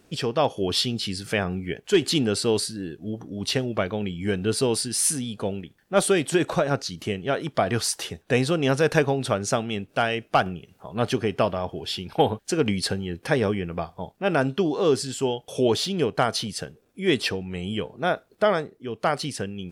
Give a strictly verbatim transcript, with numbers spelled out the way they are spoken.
地球到火星其实非常远，最近的时候是五千五百公里，远的时候是四亿公里。那所以最快要几天？要一百六十天，等于说你要在太空船上面待半年，好，那就可以到达火星。哦，这个旅程也太遥远了吧。哦，那难度二是说火星有大气层，月球没有。那当然有大气层，你